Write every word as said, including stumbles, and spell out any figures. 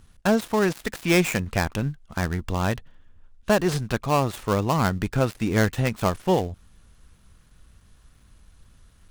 "As for asphyxiation, Captain," I replied, "that isn't a cause for alarm because the air tanks are full."